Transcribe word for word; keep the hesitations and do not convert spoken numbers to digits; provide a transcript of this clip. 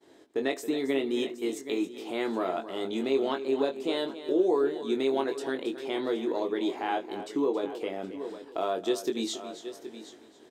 The next thing you're going to need is a camera, and you may want a webcam, or you may want to turn a camera you already have into a webcam, uh, just to be